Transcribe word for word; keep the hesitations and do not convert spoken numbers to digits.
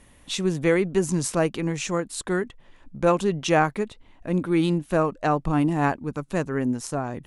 She was very businesslike in her short skirt, belted jacket, and green felt alpine hat with a feather in the side.